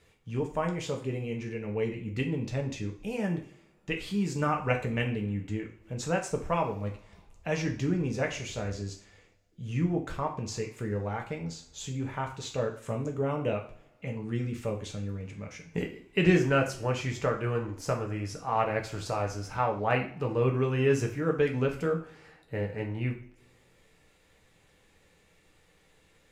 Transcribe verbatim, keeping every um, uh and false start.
you'll find yourself getting injured in a way that you didn't intend to and that he's not recommending you do. And so that's the problem. Like, as you're doing these exercises, you will compensate for your lackings. So you have to start from the ground up and really focus on your range of motion. It, it is nuts once you start doing some of these odd exercises, how light the load really is. If you're a big lifter and, and you